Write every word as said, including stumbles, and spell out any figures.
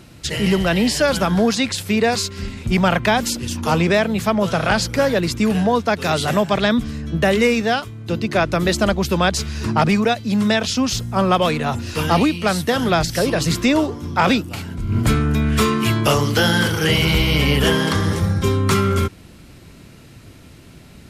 I llonganisses de músics, fires i mercats. A l'hivern hi fa molta rasca i a l'estiu molta calda. No parlem de Lleida, tot i que també estan acostumats a viure immersos en la boira. Avui plantem les cadires d'estiu a Vic. I pel darrere